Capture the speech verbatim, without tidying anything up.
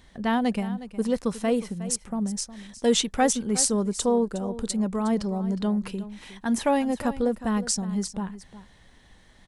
Down again, with little faith in this promise, though she presently saw the tall girl putting a bridle on the donkey and throwing a couple of bags on his back.